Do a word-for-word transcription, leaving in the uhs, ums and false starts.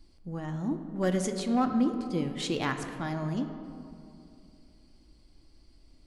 "Well, what is it you want me to do?" she asked finally.